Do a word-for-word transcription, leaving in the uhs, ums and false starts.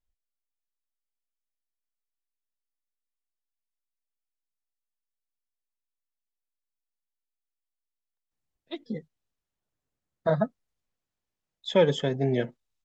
Peki. Aha. Söyle söyle dinliyorum.